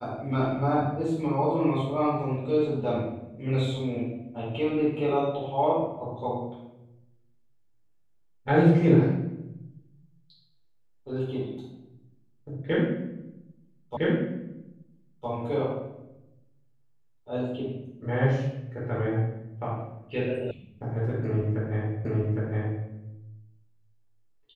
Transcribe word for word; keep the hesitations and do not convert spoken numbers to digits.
ما, ما اسم العضو المسؤول عن تنقية الدم من السموم؟ الكبد، الكلى، الطحال، القلب. الكلى. الكبد. كم؟ كم؟ تنقية الكبد. ماشي كده تمام. صح. كده. تلاتة اتنين تمام اتنين تمام.